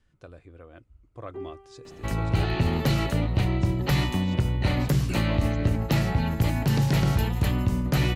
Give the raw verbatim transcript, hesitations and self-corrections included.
tälle hirveän pragmaattisesti.